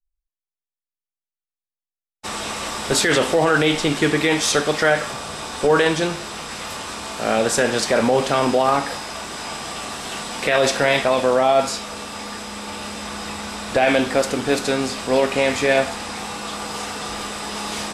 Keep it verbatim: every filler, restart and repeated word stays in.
This here's a four hundred eighteen cubic inch Circle Track Ford engine. Uh, this engine's got a Motown block, Callie's crank, Oliver rods, Diamond custom pistons, roller camshaft.